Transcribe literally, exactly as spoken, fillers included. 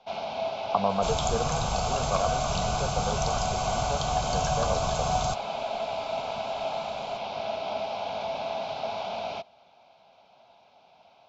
Amb el mateix terme, algunes vegades s'indica també el cos que s'utilitza en cercar del sol.